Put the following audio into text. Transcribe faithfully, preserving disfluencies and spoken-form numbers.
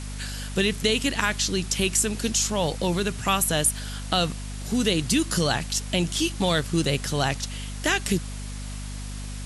But if they could actually take some control over the process of who they do collect and keep more of who they collect, that could